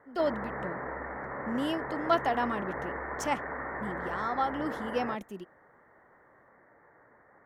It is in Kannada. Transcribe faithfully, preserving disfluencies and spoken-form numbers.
ಮುಗ್ದೋದ್ಬಿಟ್ಟು. ನೀವ್ ತುಂಬಾ ತಡ ಮಾಡ್ಬಿಟ್ರಿ. ಛೇ, ನೀವ್ ಯಾವಾಗ್ಲೂ ಹೀಗೆ ಮಾಡ್ತೀರಿ.